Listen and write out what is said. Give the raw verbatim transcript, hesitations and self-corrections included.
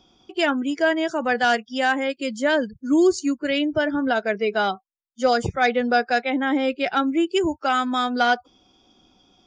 कि अमेरिका ने खबरदार किया है कि जल्द रूस यूक्रेन पर हमला कर देगा। जॉर्ज फ्राइडनबर्ग का कहना है कि अमेरिकी हुक्काम मामलात